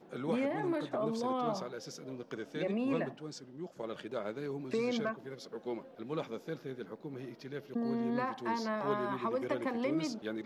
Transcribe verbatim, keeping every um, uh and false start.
الواحد منهم قدم نفسه للتوانسه على اساس انه ينقذ الثاني، وهم التوانسه اللي يوقفوا على الخداع هذا وهم يشاركوا في نفس الحكومه. الملاحظه الثالثه، هذه الحكومه هي ائتلاف لقوى اليمين في تونس. لا انا حاولت اكلمك يعني